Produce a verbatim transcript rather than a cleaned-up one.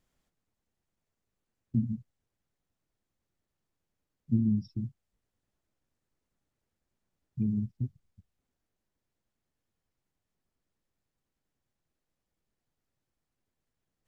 Hmm, iya sih, iya sih.